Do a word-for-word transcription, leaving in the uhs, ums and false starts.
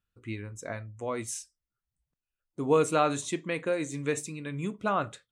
appearance and voice. The world's largest chipmaker is investing in a new plant